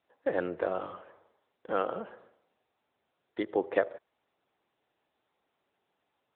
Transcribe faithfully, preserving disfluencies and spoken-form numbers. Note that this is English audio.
and uh, uh, people kept